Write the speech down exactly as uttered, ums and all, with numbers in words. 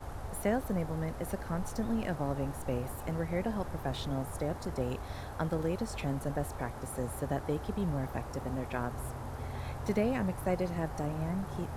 Sales enablement is a constantly evolving space, and we're here to help professionals stay up to date on the latest trends and best practices so that they can be more effective in their jobs. Today, I'm excited to have Diane Ke-